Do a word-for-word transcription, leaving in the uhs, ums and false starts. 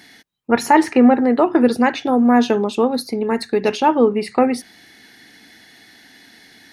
Версальський мирний договір значно обмежив можливості німецької держави у військовій справі.